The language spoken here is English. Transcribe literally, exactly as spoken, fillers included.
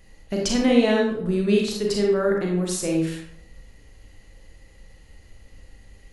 At ten a m, we reached the timber and were safe.